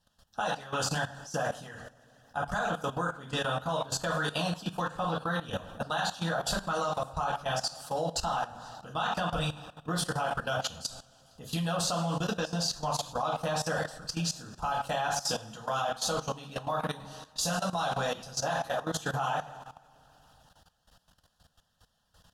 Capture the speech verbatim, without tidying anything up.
Hi, dear listener. Zach here. I'm proud of the work we did on Call of Discovery and Keyforge Public Radio. And last year, I took my love of podcasts full time with my company, Rooster High Productions. If you know someone with a business who wants to broadcast their expertise through podcasts and derived social media marketing, send them my way to Zach at Rooster High.